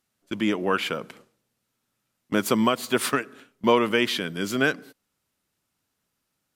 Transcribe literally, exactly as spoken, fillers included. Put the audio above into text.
to be at worship. I mean, it's a much different motivation, isn't it?